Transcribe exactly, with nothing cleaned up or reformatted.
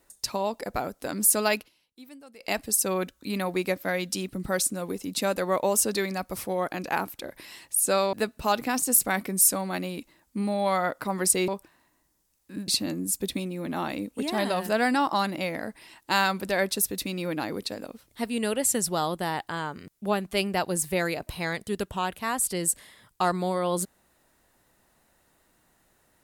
talk about them. So like, even though the episode, you know, we get very deep and personal with each other, we're also doing that before and after. So the podcast is sparking so many more conversations between you and I, which yeah. I love, that are not on air, um, but they're just between you and I, which I love. Have you noticed as well that um, one thing that was very apparent through the podcast is our morals